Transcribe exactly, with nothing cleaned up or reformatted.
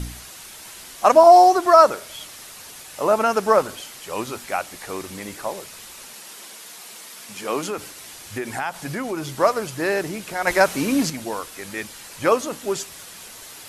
Out of all the brothers, eleven other brothers, Joseph got the coat of many colors. Joseph didn't have to do what his brothers did. He kind of got the easy work. And did. Joseph was